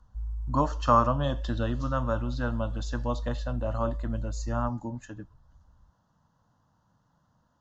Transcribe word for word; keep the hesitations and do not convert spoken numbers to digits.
گفت چهارم ابتدایی بودم و روزی از مدرسه بازگشتم در حالی که مدادسیاه هم گم شده بود.